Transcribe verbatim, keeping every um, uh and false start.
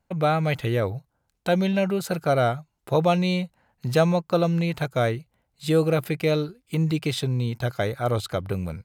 बा मायथाइयाव, तामिलनाडु सोरखारा भवानी जामक्कलमनि थाखाय जिअग्राफिकेल इन्डिकेशननि थाखाय आरज गाबदोंमोन।